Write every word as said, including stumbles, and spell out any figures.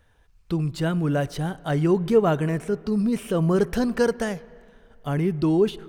तुमच्या मुलाच्या अयोग्य वागण्याचं तुम्ही समर्थन करताय आणि दोष